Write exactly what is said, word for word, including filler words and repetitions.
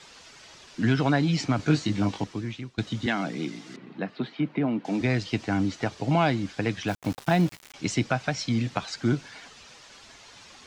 Le journalisme, un peu, c'est de l'anthropologie au quotidien. Et la société hongkongaise, qui était un mystère pour moi, il fallait que je la comprenne. Et c'est pas facile parce que